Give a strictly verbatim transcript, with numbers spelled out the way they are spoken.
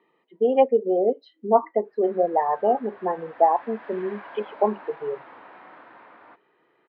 Weder gewillt, noch dazu in der Lage, mit meinen Daten vernünftig umzugehen.